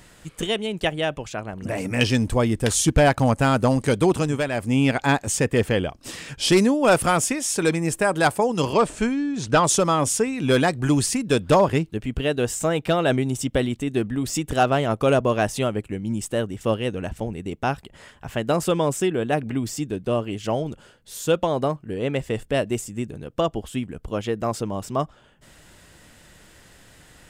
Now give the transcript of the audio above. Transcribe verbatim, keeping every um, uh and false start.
Très bien une carrière pour Charles Hamelin. Ben, imagine-toi, il était super content. Donc, d'autres nouvelles à venir à cet effet-là. Chez nous, Francis, le ministère de la Faune refuse d'ensemencer le lac Blue Sea de doré. Depuis près de cinq ans, la municipalité de Blue Sea travaille en collaboration avec le ministère des Forêts, de la Faune et des Parcs afin d'ensemencer le lac Blue Sea de doré jaune. Cependant, le M F F P a décidé de ne pas poursuivre le projet d'ensemencement.